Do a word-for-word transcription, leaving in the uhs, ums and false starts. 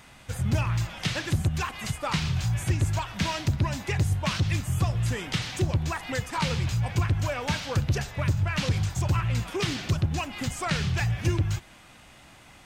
It's not, and this has got to stop. See spot, run, run, get spot. Insulting to a black mentality, a black way of life, or a jet black family. So I include with one concern that you